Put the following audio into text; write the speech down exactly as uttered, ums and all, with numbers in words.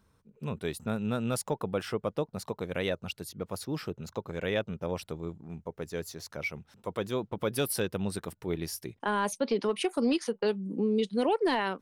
Ну, то есть на, на, насколько большой поток, насколько вероятно, что тебя послушают, насколько вероятно того, что вы попадете, скажем, попадет, попадется эта музыка в плейлисты? А, смотри, это вообще фон-микс, это международная